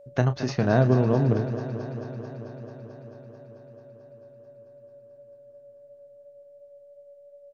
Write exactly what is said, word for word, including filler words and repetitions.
Tan obsesionada con un hombre.